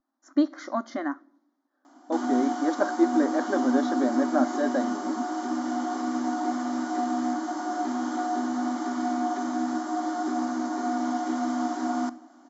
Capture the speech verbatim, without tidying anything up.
מספיק שעות שינה. אוקיי, יש לך טיפ לאיך לוודא שבאמת נעשה את העינויים?